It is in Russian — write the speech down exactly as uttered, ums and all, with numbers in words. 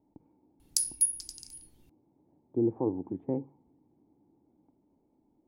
Телефон выключай.